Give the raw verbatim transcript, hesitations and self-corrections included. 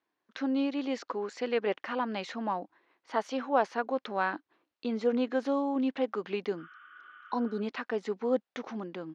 सावथुननि रिलिजखौ सेलेब्रेट खालामनाय समाव सासे हौवासा गथ'आ इनजुरनि गोजौनिफ्राय गोग्लैदों। आं बिनि थाखाय जोबोद दुखु मोनदों।